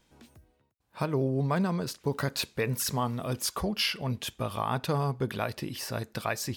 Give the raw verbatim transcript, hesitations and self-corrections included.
Hallo, mein Name ist Burkhard Benzmann. Als Coach und Berater begleite ich seit dreißig